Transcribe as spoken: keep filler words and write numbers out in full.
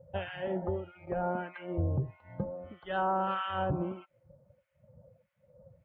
है गुरु ज्ञानी ज्ञानी।